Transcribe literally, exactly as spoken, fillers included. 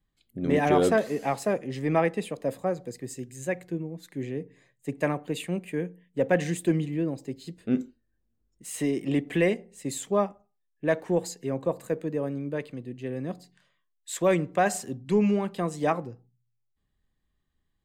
Mais Donc, alors heu, ça, alors ça, je vais m'arrêter sur ta phrase parce que c'est exactement ce que j'ai. C'est que tu as l'impression qu'il n'y a pas de juste milieu dans cette équipe. mmh, C'est les plays, c'est soit la course et encore très peu des running backs, mais de Jalen Hurts, soit une passe d'au moins quinze yards